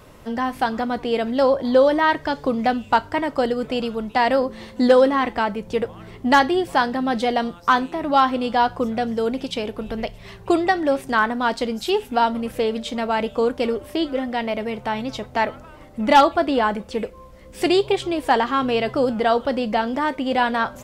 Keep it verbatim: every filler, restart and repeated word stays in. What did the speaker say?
గంగా సంగమ తీరంలో లోలార్క కుండం పక్కన కొలువు తీరి ఉంటారు లోలార్కాదిత్యుడు. నదీ సంగమ జలం అంతర్వాహినిగా కుండంలోనికి చేరుకుంటుంది. కుండంలో స్నానమాచరించి స్వామిని సేవించిన వారి కోర్కెలు శీఘ్రంగా నెరవేరుతాయని చెప్తారు. ద్రౌపది ఆదిత్యుడు. శ్రీకృష్ణుని సలహా మేరకు ద్రౌపది గంగా తీరాన